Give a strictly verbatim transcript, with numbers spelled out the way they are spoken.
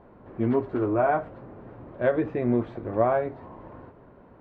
You move to the left, everything moves to the right.